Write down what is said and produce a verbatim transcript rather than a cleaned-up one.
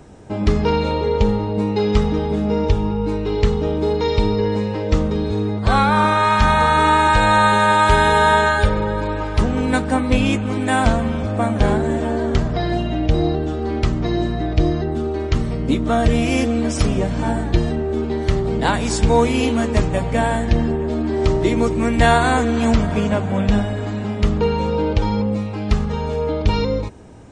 Ah, kung nakamit mo ng pangarap, di pa rin masiyahan, nais mo'y madagdagan, limot mo na ang iyong pinagmulan.